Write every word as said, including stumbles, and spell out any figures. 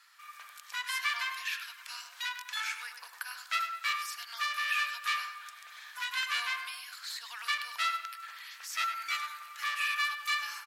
Ça n'empêchera pas